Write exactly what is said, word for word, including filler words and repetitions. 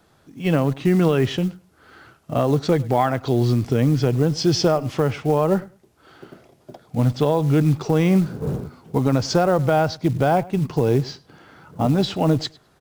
you know, accumulation. Uh, looks like barnacles and things. I'd rinse this out in fresh water. When it's all good and clean, we're going to set our basket back in place. On this one, it's